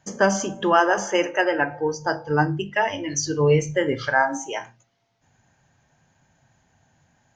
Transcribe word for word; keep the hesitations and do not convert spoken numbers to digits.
Está situada cerca de la costa atlántica en el suroeste de Francia.